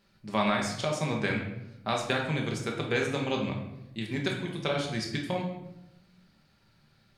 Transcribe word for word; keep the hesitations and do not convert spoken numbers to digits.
дванайсет часа на ден аз бях в университета без да мръдна. И в дните, в които трябваше да изпитвам,